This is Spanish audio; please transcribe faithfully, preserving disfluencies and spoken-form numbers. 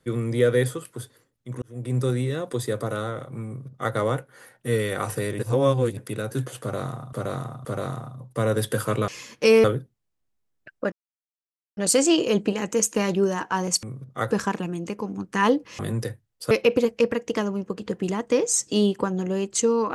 Y un día de esos, pues incluso un quinto día, pues ya para mm, acabar, eh, hacer yoga y pilates, pues para, para, para, para despejar la, Eh, ¿sabes? bueno, no sé si el Pilates te ayuda a despejar la mente como tal. Activamente, He, ¿sabes? he pra- he practicado muy poquito Pilates y cuando lo he hecho